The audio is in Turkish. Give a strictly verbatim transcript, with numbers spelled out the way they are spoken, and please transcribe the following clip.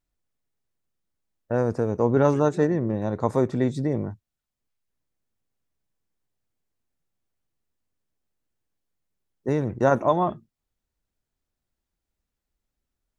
Evet, evet. O biraz daha şey değil mi? Yani kafa ütüleyici değil mi? Değil mi? Ya ama